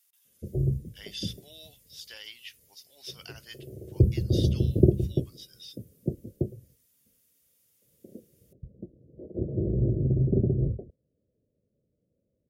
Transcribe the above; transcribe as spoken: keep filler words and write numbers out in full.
A small stage was also added for in-stall performances.